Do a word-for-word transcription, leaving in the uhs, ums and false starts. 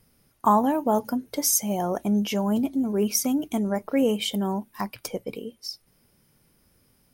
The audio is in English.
All are welcome to sail and join in racing and recreational activities.